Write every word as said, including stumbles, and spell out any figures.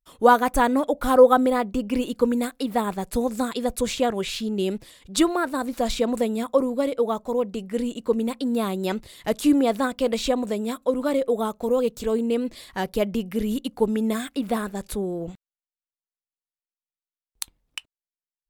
Wa gatano ukarugamira digrii ikumi na ithathatũ thaa ithatũ cia rũcinĩ. Juma thaa thita cia muthenya urugari ugakorwo digrii ikumi na inyanya. Kiumia thaa kenda cia muthenya urugari ugakorwo gikiro-ini kia digrii ikumi na ithathatũ.